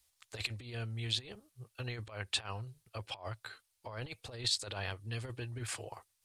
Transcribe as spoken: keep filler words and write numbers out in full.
They can be a museum, a nearby town, a park, or any place that I have never been before.